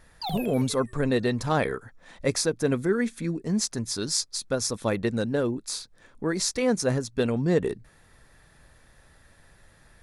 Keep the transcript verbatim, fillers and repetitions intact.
Poems are printed entire, except in a very few instances specified in the notes, where a stanza has been omitted.